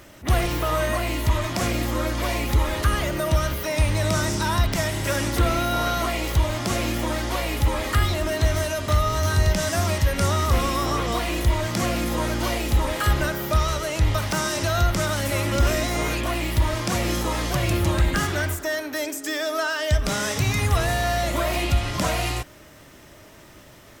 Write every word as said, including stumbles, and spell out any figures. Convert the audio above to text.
Wait for it, wait for it, wait for it, wait for it. I am the one thing in life I can control. Wait for it, wait for it, wait for it. I am inimitable, I am an original. Wait for it, wait for it, wait for it. I'm not falling behind or running late. Wait for it, wait for it, wait for it. I'm not standing still, I am my